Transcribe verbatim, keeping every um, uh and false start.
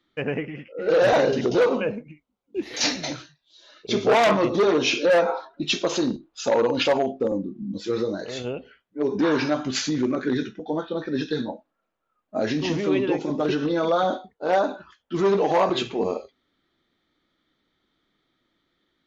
É, entendeu? Tipo, ah, meu Deus, é. E tipo assim, Sauron está voltando no Senhor dos Anéis. Uhum. Meu Deus, não é possível, não acredito. Pô, como é que tu não acredita, irmão? A gente tu enfrentou o fantasminha lá, é. Tu viu ele no Hobbit, porra.